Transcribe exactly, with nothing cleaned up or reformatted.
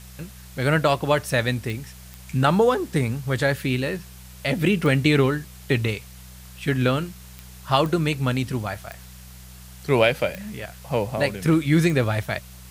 we're going to talk about seven things. Number one thing which I feel is every twenty year old today should learn how to make money through Wi-Fi. Through Wi-Fi? Yeah. How? how like through using the Wi-Fi.